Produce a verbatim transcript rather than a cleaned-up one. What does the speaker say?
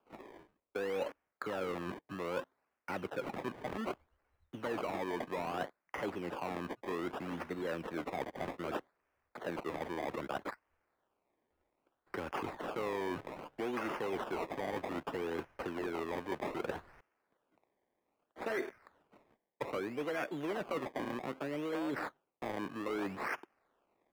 or growing more advocates. Those are by taking the time to use video into the type of customers potentially have a large impact. Gotcha. So, what would you say is the strategy to, to really leverage this? So, okay, we're gonna, we're gonna focus on, on, on at least um, leads